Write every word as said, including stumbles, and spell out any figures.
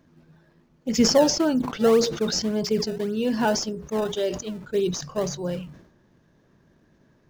It is also in close proximity to the new housing project in Cribbs Causeway.